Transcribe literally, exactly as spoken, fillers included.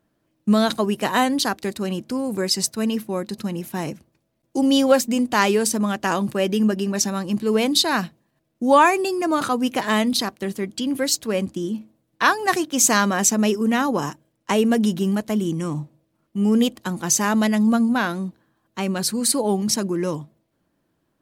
Mga Kawikaan, chapter twenty-two, verses twenty-four to twenty-five. Umiwas din tayo sa mga taong pwedeng maging masamang impluensya. Warning ng mga Kawikaan, chapter thirteen, verse twenty, ang nakikisama sa may unawa ay magiging matalino. Ngunit ang kasama ng mangmang ay masusuong sa gulo.